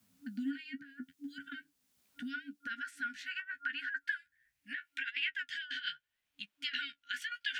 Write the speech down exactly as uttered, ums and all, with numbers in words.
दुर्नयतात् पूर्वं त्वं तव संशयं परिहर्तुं न प्रायतथाः इत्यहम् असन्तुष्टः।